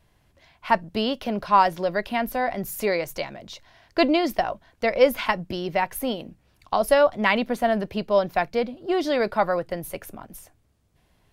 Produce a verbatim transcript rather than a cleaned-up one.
Hep B can cause liver cancer and serious damage. Good news though, there is Hep B vaccine. Also, ninety percent of the people infected usually recover within six months.